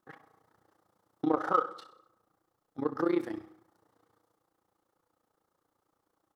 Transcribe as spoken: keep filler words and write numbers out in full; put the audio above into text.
And we're hurt. And we're grieving.